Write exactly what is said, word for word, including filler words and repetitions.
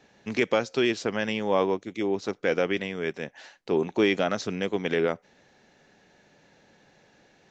उनके पास तो ये समय नहीं हुआ होगा क्योंकि वो सब पैदा भी नहीं हुए थे, तो उनको ये गाना सुनने को मिलेगा।